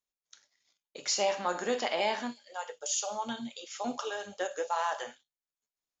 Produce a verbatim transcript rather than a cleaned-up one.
Ik seach mei grutte eagen nei de persoanen yn fonkelende gewaden.